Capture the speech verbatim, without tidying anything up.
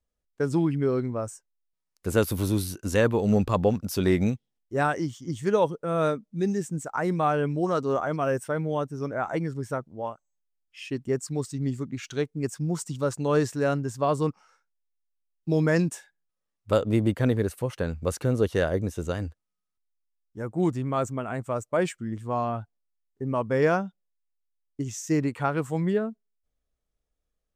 dann suche ich mir irgendwas. Das heißt, du versuchst selber, um ein paar Bomben zu legen? Ja, ich, ich will auch äh, mindestens einmal im Monat oder einmal alle zwei Monate so ein Ereignis, wo ich sage, boah, shit, jetzt musste ich mich wirklich strecken, jetzt musste ich was Neues lernen. Das war so ein Moment. Wie, wie kann ich mir das vorstellen? Was können solche Ereignisse sein? Ja gut, ich mache jetzt mal ein einfaches Beispiel. Ich war in Marbella, ich sehe die Karre von mir,